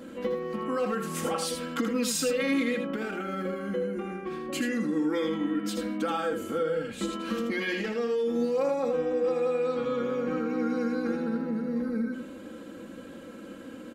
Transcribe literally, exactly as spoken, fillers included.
Robert Frost couldn't say it better. Two roads diverged in a yellow wall.